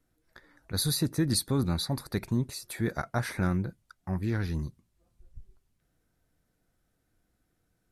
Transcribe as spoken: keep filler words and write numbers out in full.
La société dispose d'un centre technique situé à Ashland, en Virginie.